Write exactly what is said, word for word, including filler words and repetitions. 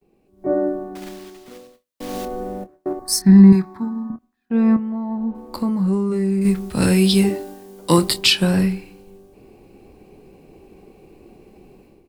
Сліпучим оком глипає от чай.